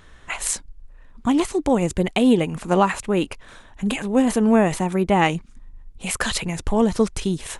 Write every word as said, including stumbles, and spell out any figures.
Yes. My little boy has been ailing for the last week, and gets worse and worse every day. He's cutting his poor little teeth.